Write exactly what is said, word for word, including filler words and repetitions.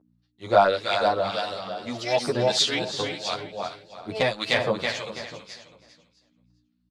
You gotta, you gotta, you walking in the street, so what? We can't, we can't, we can't.